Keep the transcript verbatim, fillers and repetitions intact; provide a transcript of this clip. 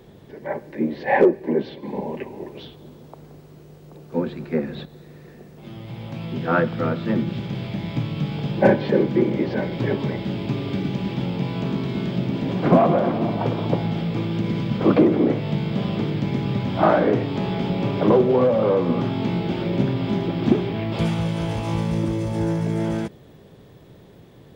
About these helpless mortals. Of course he cares. He died for our sins. That shall be his undoing. Father, forgive me. I am a worm.